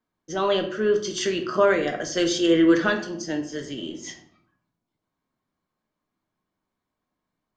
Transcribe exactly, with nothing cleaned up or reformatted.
is only approved to treat chorea associated with Huntington's disease.